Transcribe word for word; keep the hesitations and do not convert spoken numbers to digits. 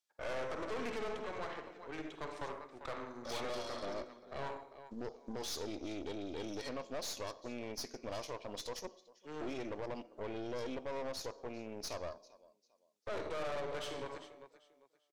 آه طب ما تقول لي كده انتوا كام واحد؟ قول لي انتوا كام فرد وكام ولد وكام اه بص اللي هنا في مصر هتكون سكه من عشرة ل خمستاشر واللي بره واللي بره مصر هتكون سبعه. طيب ده شيء لطيف.